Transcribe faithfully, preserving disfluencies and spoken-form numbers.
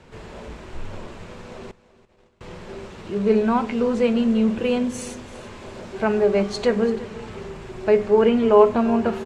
You will not lose any nutrients from the vegetable by pouring lot amount of